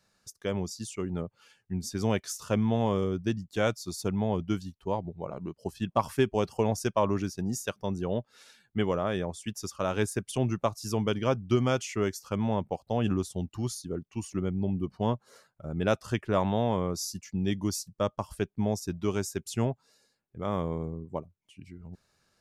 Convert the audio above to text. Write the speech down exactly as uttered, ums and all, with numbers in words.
quand même aussi sur une, une saison extrêmement euh, délicate, seulement euh, deux victoires. Bon voilà, le profil parfait pour être relancé par l'O G C Nice, certains diront. Mais voilà, et ensuite ce sera la réception du Partizan Belgrade, deux matchs euh, extrêmement importants, ils le sont tous, ils valent tous le même nombre de points. Euh, mais là très clairement, euh, si tu ne négocies pas parfaitement ces deux réceptions, eh ben euh, voilà, tu, tu...